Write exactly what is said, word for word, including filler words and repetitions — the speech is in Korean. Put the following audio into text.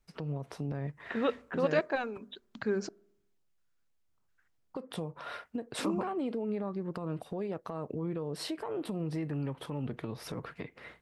했던 것 같은데, 그거, 그것도 이제, 약간 그, 수- 그쵸. 근데 순간이동이라기보다는 거의 약간 오히려 시간 정지 능력처럼 느껴졌어요, 그게.